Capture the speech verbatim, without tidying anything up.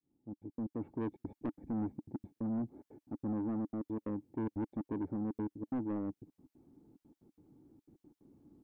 Takže jsem trošku větší vztah k těm místním turistům a to neznamená, že ty věci, které by se měly zanedbávat.